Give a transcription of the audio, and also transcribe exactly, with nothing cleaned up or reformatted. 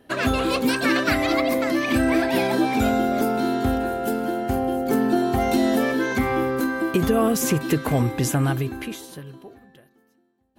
Idag sitter kompisarna vid pysselbordet.